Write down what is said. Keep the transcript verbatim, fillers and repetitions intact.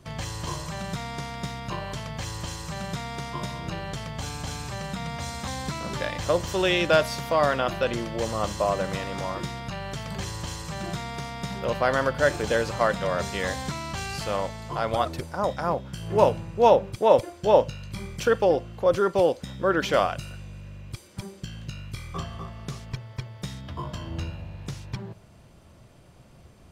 Okay, hopefully that's far enough that he will not bother me anymore. So if I remember correctly, there's a heart door up here. So I want to... Ow, ow! Whoa, whoa, whoa, whoa! Triple, quadruple, murder shot.